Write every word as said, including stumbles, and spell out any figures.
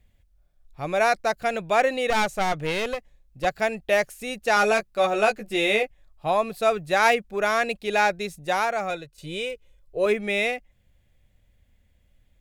हमरा तखन बड़ निराशा भेल जखन टैक्सी चालक कहलक जे हमसभ जाहि पुरान किला दिस जा रहल छी ओहिमे